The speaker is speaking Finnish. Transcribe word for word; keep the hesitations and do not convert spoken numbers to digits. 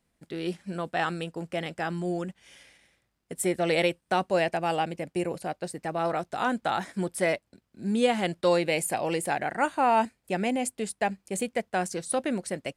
nopeammin kuin kenenkään muun. Et siitä oli eri tapoja tavallaan, miten piru saattoi sitä vaurautta antaa, mutta se miehen toiveissa oli saada rahaa ja menestystä. Ja sitten taas, jos sopimuksen teki